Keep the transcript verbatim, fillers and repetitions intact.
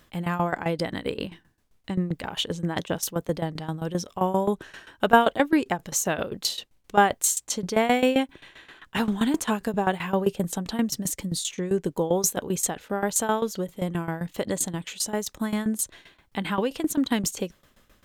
and our identity. And gosh, isn't that just what the Den Download is all about every episode? But today, I want to talk about how we can sometimes misconstrue the goals that we set for ourselves within our fitness and exercise plans, and how we can sometimes take